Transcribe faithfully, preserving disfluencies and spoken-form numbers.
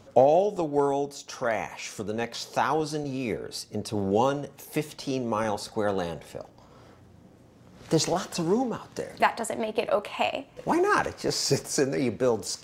all the world's trash for the next thousand years into one fifteen mile square landfill. There's lots of room out there. That doesn't make it okay. Why not? It just sits in there, you build